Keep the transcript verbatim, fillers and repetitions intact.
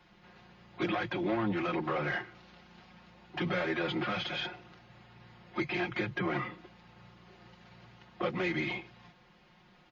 We'd like to warn your little brother. Too bad he doesn't trust us. We can't get to him. But maybe...